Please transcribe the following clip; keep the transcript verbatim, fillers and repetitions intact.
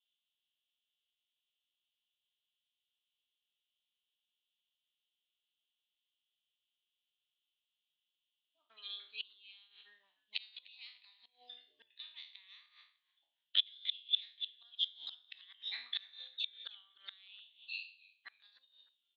Ờ, thì ờ, nhà tôi hay ăn cá khô các loại cá ạ. Ví dụ thì thì ăn thịt kho trứng, còn cá thì ăn cá khô chiên giòn này, ăn cá rô.